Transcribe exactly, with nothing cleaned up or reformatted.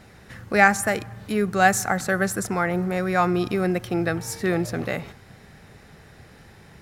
We ask that you bless our service this morning. May we all meet you in the kingdom soon someday.